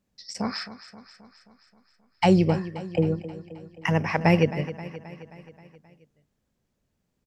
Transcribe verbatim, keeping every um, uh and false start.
صح. ايوه، ايوه، انا بحبها جدا.